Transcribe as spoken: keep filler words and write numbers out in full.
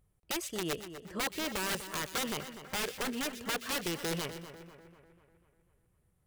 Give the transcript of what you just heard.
इसलिए धोखेबाज आते हैं और उन्हें धोखा देते हैं।